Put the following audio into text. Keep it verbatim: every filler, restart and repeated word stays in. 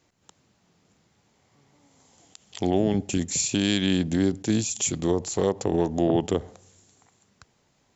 лунтик серии две тысячи двадцатого года